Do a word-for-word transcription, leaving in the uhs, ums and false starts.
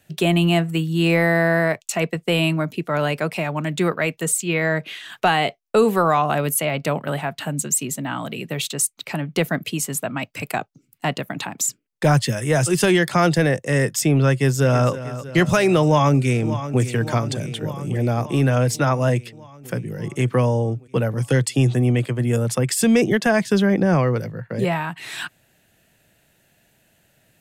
beginning of the year type of thing where people are like, okay, I want to do it right this year. But overall, I would say I don't really have tons of seasonality. There's just kind of different pieces that might pick up at different times. Gotcha. Yeah. So your content, it, it seems like is, uh, is uh, you're playing the long game long with game, your content, game, really. You're not, you know, it's not like February, April, whatever, thirteenth, and you make a video that's like, submit your taxes right now or whatever, right? Yeah.